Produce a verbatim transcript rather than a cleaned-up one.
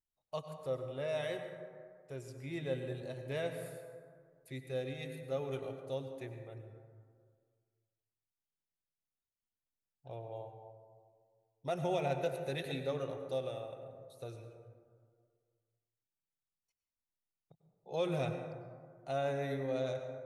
أكتر لاعب تسجيلا للأهداف في تاريخ دوري الأبطال تما. اه. من هو الهداف التاريخي لدوري الأبطال يا أستاذنا؟ قولها. أيوه.